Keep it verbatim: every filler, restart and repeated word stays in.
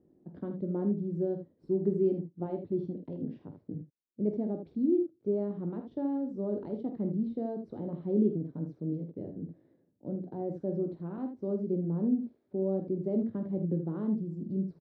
erkrankte Mann diese so gesehen weiblichen Eigenschaften. In der Therapie der Hamadscha soll Aisha Kandisha zu einer Heiligen transformiert werden. Und als Resultat soll sie den Mann vor denselben Krankheiten bewahren, die sie ihm